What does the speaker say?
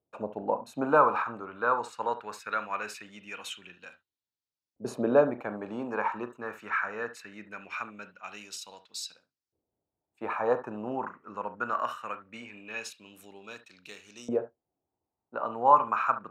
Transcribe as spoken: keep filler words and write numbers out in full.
ورحمة الله. بسم الله والحمد لله والصلاة والسلام على سيدي رسول الله. بسم الله مكملين رحلتنا في حياة سيدنا محمد عليه الصلاة والسلام، في حياة النور اللي ربنا أخرج بيه الناس من ظلمات الجاهلية لأنوار محبة